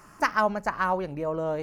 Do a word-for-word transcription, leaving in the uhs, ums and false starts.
จะเอามันจะเอาอย่างเดียวเลย